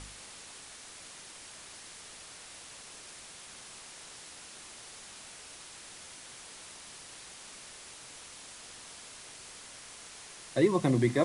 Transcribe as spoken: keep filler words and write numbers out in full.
ايوه كانوا بيكافئوا